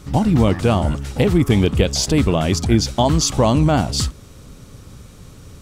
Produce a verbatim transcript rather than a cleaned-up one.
Bodywork down, everything that gets stabilized is unsprung mass.